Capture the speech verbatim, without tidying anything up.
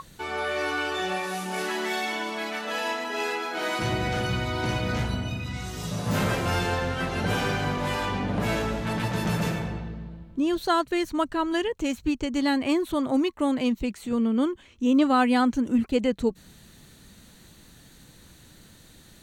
New South Wales makamları tespit edilen en son omikron enfeksiyonunun yeni varyantın ülkede top